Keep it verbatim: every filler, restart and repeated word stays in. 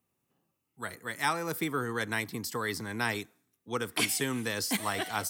Right, right. Allie Lefevre, who read nineteen stories in a night, would have consumed this like a